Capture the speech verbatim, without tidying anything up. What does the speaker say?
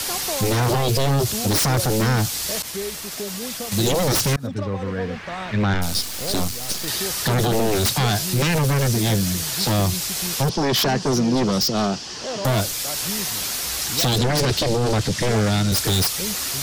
Now what do you do aside from that? The game is overrated in my eyes. So gotta go Warriors. Alright, man will run at the end. So hopefully Shaq doesn't leave us. Uh but so the reason I keep moving my computer around is because